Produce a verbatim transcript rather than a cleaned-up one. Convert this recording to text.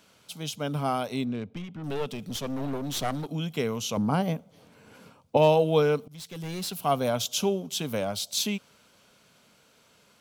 Hvis man har en øh, bibel med, og det er den sådan nogenlunde samme udgave som mig. Og øh, vi skal læse fra vers to til vers ti.